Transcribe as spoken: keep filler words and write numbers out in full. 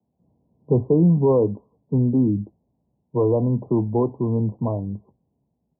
The same words, indeed, were running through both women's minds.